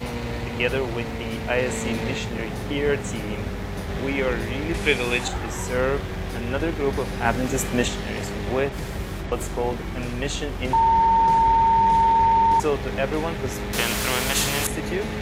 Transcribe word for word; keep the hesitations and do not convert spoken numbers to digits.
Together with the I S C Missionary Care team, we are really privileged to serve another group of Adventist missionaries with what's called a mission in. So to everyone who's been through a mission institute,